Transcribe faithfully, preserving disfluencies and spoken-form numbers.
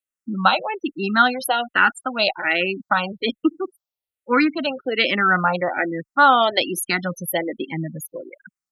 You might want to email yourself. That's the way I find things. Or you could include it in a reminder on your phone that you schedule to send at the end of the school year.